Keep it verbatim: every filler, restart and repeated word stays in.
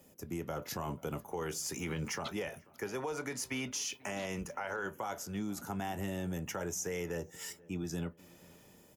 to be about Trump. And of course, even Trump, yeah, because it was a good speech. And I heard Fox News come at him and try to say that he was in a